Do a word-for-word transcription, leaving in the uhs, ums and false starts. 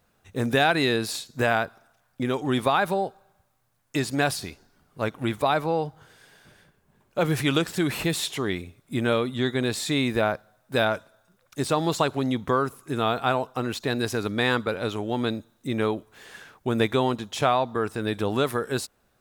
And that is that, you know, revival is messy. Like revival, I mean, if you look through history, you know, you're going to see that that it's almost like when you birth, you know, I don't understand this as a man, but as a woman, you know, when they go into childbirth and they deliver, it's